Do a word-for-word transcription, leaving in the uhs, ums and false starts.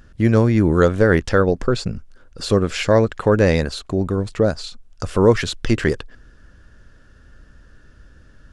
You know you were a very terrible person, a sort of Charlotte Corday in a schoolgirl's dress, a ferocious patriot.